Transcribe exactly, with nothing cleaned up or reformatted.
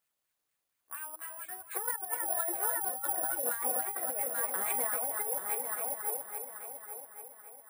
Hello everyone, welcome to my web. I'm Allison. I'm Allison.